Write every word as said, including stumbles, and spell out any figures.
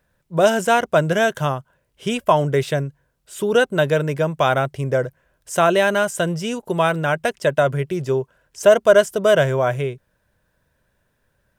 ॿ हज़ार पंद्रहं खां ही फाउंडेशन सूरत नगर निगम पारां थींदड़ सालियाना संजीव कुमार नाटक चटाभेटी जो सरपरस्तु बि रहियो आहे।